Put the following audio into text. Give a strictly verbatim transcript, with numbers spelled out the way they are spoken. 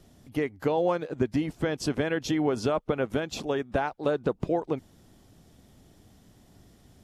get going. The defensive energy was up, and eventually that led to Portland